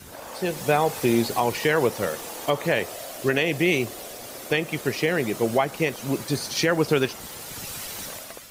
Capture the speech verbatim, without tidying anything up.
Val, please. I'll share with her. Okay. Renee B., thank you for sharing it, but why can't you just share with her that